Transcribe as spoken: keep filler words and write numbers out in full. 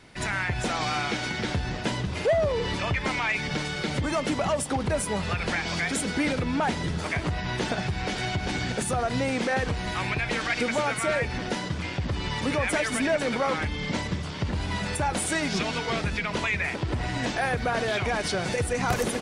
Time, so, uh, woo! Go get my mic. We're gonna keep it old school with this one. Let it rap, okay? Just a beat of the mic. Okay. That's all I need, man. Um, whenever you're ready, Devontae. We're gonna touch this million, bro. Top seed. Show the world that you don't play that. Everybody, I got ya. They say how this is.